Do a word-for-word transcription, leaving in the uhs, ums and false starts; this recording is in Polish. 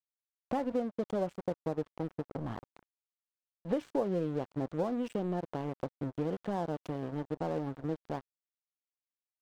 Tak więc zaczęła szukać słabych punktów u Marty. Wyszło jej jak na dłoni, że Marta jako spindzielka, a raczej nazywała ją w myślach